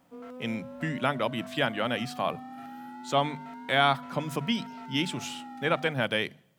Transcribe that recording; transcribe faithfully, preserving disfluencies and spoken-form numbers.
en by langt oppe i et fjernt hjørne af Israel, som er kommet forbi Jesus netop den her dag,